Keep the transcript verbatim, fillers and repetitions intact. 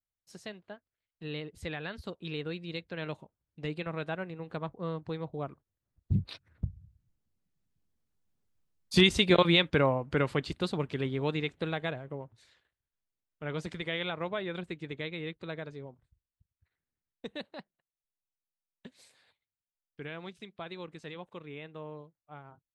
sesenta, le, se la lanzo y le doy directo en el ojo. De ahí que nos retaron y nunca más uh, pudimos jugarlo. Sí, sí, quedó bien, pero, pero fue chistoso porque le llegó directo en la cara. Como... Una cosa es que te caiga en la ropa y otra es que te caiga directo en la cara, así como. Pero era muy simpático porque salíamos corriendo a,